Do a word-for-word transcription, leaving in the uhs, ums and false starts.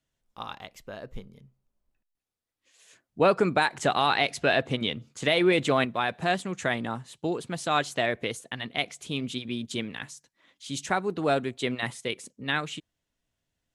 Our Expert Opinion. Welcome back to Our Expert Opinion. Today we are joined by a personal trainer, sports massage therapist, and an ex-Team G B gymnast. She's travelled the world with gymnastics. Now she